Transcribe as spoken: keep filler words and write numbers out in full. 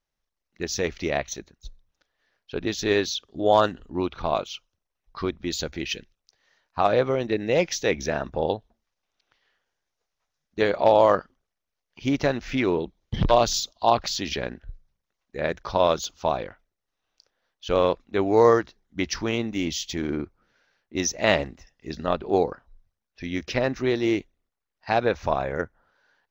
the safety accident. So this is one root cause, could be sufficient. However, in the next example, there are heat and fuel plus oxygen that cause fire. So the word between these two is and, is not or. So you can't really have a fire